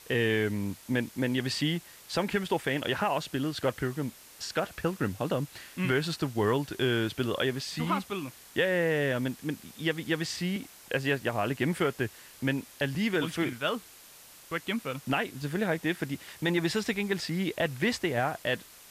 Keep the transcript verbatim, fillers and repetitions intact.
Øhm, men, men jeg vil sige, som kæmpe stor fan, og jeg har også spillet Scott Pilgrim, Scott Pilgrim, hold da om, mm. versus The World øh, spillet, og jeg vil sige... Du har spillet det? Ja, ja, ja, men, men jeg, vil, jeg vil sige, altså jeg, jeg har aldrig gennemført det, men alligevel... Undskyld, hvad? Du har ikke gennemført det? Nej, selvfølgelig har jeg ikke det, fordi... Men jeg vil så til gengæld sige, at hvis det er, at